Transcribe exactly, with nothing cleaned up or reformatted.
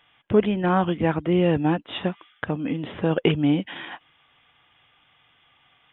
Paulina regardait Madge comme une sœur aimée.